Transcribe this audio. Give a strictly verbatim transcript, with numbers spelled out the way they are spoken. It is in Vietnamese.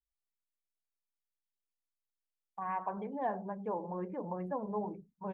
À có những người mà kiểu mới kiểu mới giàu nổi mới